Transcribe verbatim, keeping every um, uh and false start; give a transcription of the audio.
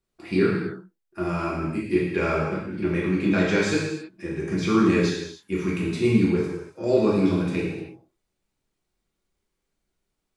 here. Um, it, uh, you know, maybe we can digest it. The concern is if we continue with all the things on the table,